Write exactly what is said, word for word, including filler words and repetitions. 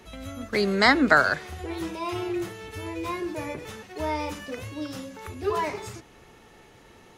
Remember. Remember when we weren't.